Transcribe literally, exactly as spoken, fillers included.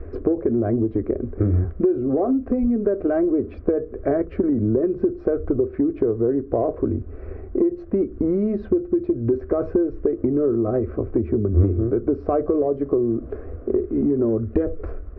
spoken language again. Mm-hmm. There's one thing in that language that actually lends itself to the future very powerfully. It's the ease with which it discusses the inner life of the human mm-hmm. being, the, the psychological, you know, depth